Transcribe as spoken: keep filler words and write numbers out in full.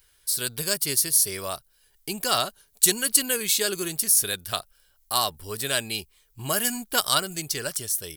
శ్రద్ధగా చేసే సేవ, ఇంకా చిన్న చిన్న విషయాల గురించి శ్రద్ధ ఆ భోజనాన్ని మరింత ఆనందించేలా చేస్తాయి.